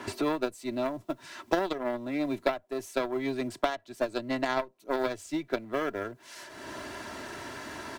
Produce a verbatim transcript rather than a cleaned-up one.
tool that's, you know, Boulder only, and we've got this, so we're using Spat just as an in-out O S C converter.